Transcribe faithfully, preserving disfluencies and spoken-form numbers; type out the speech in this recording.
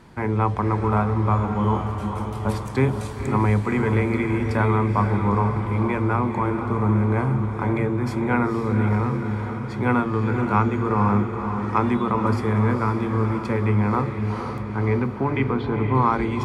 என்னெல்லாம் பண்ணக்கூடாதுன்னு பார்க்க போகிறோம். ஃபஸ்ட்டு நம்ம எப்படி வெள்ளையங்கிரி ரீச் ஆகலான்னு பார்க்க போகிறோம். எங்கே இருந்தாலும் கோயம்புத்தூர் வந்துங்க, அங்கேருந்து சிங்காநல்லூர் வந்தீங்கன்னா சிங்காநல்லூர்லேருந்து காந்திபுரம் காந்திபுரம் பஸ் ஏறுங்க. காந்திபுரம் ரீச் ஆகிட்டிங்கன்னா அங்கேருந்து பூண்டி பஸ் இருக்கும். ஆறு ஈஸி